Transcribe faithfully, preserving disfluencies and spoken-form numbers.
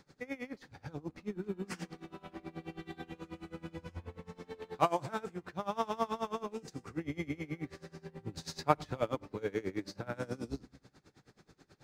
need to help you. How have you come to grief in such a place as